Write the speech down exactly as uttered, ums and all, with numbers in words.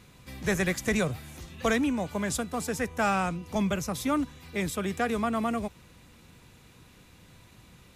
desde el exterior. Por ahí mismo comenzó entonces esta conversación en solitario, mano a mano con